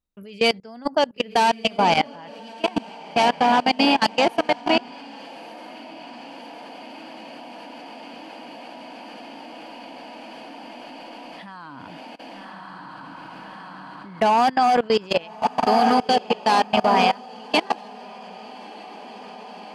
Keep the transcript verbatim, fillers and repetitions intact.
विजय दोनों का किरदार निभाया था। ठीक है, क्या कहा मैंने, आ गया समझ में? हाँ, डॉन और विजय दोनों का किरदार निभाया। ठीक है ना?